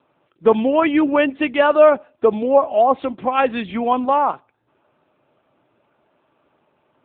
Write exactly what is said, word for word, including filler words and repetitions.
The more you win together, the more awesome prizes you unlock.